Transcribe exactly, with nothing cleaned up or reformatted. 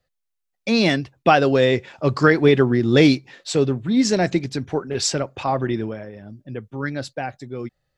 And by the way, a great way to relate. So the reason I think it's important to set up poverty the way I am and to bring us back to go,